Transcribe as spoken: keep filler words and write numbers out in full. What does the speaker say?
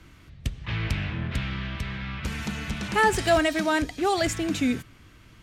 How's it going, everyone? You're listening to